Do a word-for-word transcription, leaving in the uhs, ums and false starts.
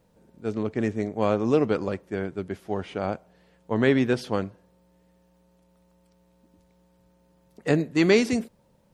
doesn't look anything, well, a little bit like the, the before shot. Or maybe this one. And the amazing